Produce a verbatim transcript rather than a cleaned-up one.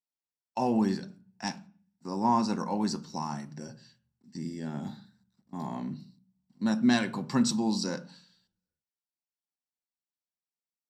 always a the laws that are always applied, the the uh, um, mathematical principles that